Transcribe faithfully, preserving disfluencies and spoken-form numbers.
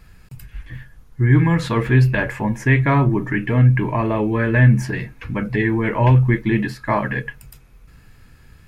Rumors surfaced that Fonseca would return to Alajuelense, but they were all quickly discarded.